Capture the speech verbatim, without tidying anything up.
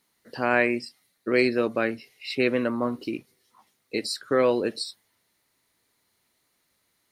ties razor by shaving a monkey, its curl its